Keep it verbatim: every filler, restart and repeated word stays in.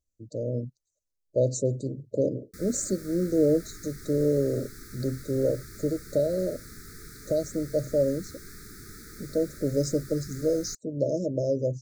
Então, pode ser que quando- um segundo antes de tu, de tu clicar, faça uma interferência. Então, tipo, você precisa estudar mais a